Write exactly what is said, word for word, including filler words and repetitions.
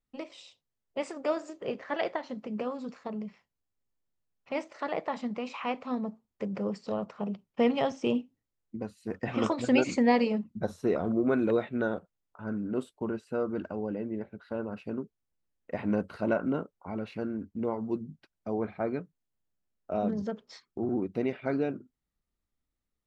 تخلفش. الناس اتجوزت اتخلقت عشان تتجوز وتخلف. في ناس اتخلقت عشان تعيش حياتها وما تتجوزش ولا تخلف. فاهمني قصدي ايه؟ بس في احنا خمسمية فعلا. سيناريو. بس عموما لو احنا هنذكر السبب الاولاني اللي احنا اتخلقنا عشانه، احنا اتخلقنا علشان نعبد اول حاجة. آه بالظبط. وتاني حاجة